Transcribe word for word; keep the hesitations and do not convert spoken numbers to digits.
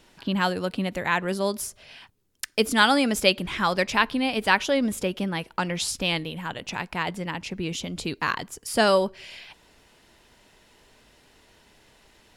how they're looking at their ad results. It's not only a mistake in how they're tracking it, it's actually a mistake in like understanding how to track ads and attribution to ads. So